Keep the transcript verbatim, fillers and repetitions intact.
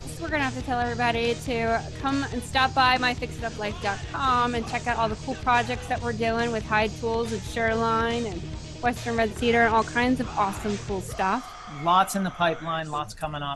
We're going to have to tell everybody to come and stop by my fix it up life dot com and check out all the cool projects that we're doing with Hide Tools and Shoreline and Western Red Cedar and all kinds of awesome, cool stuff. Lots in the pipeline, lots coming up.